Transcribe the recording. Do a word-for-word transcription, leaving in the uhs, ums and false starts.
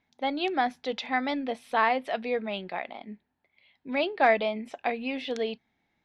Then you must determine the size of your rain garden. Rain gardens are usually